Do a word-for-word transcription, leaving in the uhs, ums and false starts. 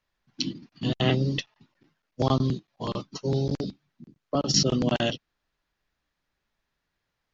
And one or two persons were